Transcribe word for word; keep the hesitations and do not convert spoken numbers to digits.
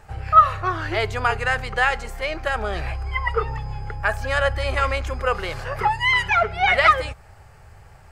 É de uma gravidade sem tamanho. A senhora tem realmente um problema. Aliás, tem...